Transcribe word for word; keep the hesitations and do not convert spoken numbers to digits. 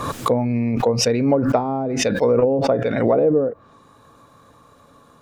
con, con ser inmortal y ser poderosa y tener whatever.